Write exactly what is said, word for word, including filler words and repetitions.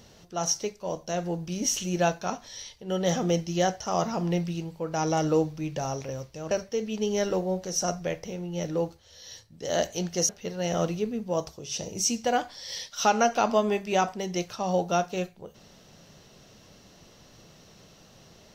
Plastic का होता है वो बीस लीरा का इन्होंने हमें दिया था और हमने भी इनको डाला, लोग भी डाल रहे होते हैं और डरते भी नहीं हैं, लोगों के साथ बैठे हुए हैं, लोग इनके साथ फिर रहे हैं और ये भी बहुत खुश हैं। इसी तरह खाना काबा में भी आपने देखा होगा कि